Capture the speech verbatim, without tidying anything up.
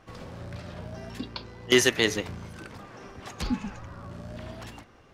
Easy peasy.